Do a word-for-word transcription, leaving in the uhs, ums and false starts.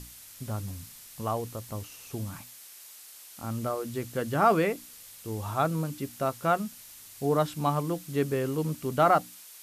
danau, laut atau sungai. Anda ojek ke Jawa, Tuhan menciptakan uras makhluk je belum tu darat.